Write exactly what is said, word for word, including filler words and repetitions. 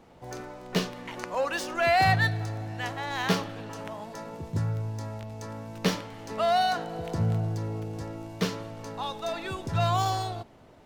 Oh, this red now belongs. Oh, although you gone.